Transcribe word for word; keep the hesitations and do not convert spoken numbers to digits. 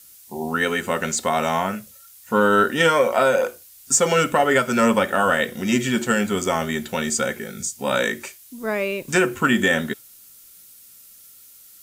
really fucking spot on for, you know, uh, someone who probably got the note of like, all right, we need you to turn into a zombie in twenty seconds. Like, right. Did it pretty damn good.